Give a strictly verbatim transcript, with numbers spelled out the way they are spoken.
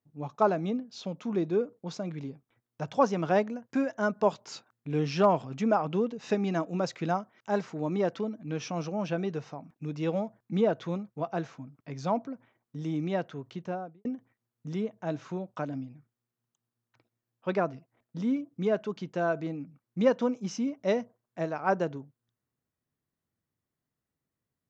wa qalamin sont tous les deux au singulier. La troisième règle, peu importe le genre du ma'doud, féminin ou masculin, alf wa mi'atun ne changeront jamais de forme. Nous dirons mi'atun wa alfun. Exemple, li mi'atu kitabin, li alfu qalamin. Regardez, li mi'atu kitabin. Mi'atun ici est al-adadu.